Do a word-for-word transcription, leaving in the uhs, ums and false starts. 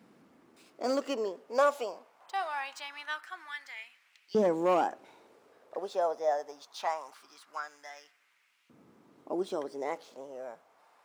And look at me, nothing. Don't worry, Jamie, they'll come one day. Yeah, right. I wish I was out of these chains for just one day. I wish I was an action hero.